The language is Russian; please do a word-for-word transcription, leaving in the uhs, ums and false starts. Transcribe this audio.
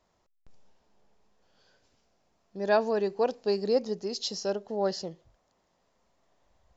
мировой рекорд по игре две тысячи сорок восемь